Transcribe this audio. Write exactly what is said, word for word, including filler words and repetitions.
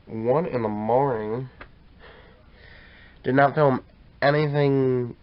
one in the morning. Did not film anything